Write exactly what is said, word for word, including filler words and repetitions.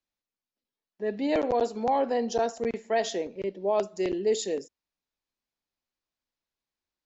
The beer was more than just refreshing, it was delicious.